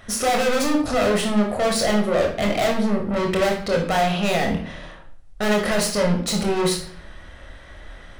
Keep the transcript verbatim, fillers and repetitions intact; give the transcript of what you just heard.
This letter was enclosed in a coarse envelope and evidently directed by a hand unaccustomed to the use